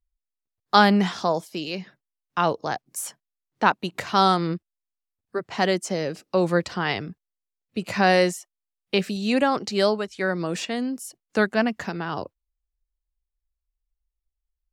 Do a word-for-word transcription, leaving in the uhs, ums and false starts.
unhealthy outlets that become repetitive over time. Because if you don't deal with your emotions, they're going to come out.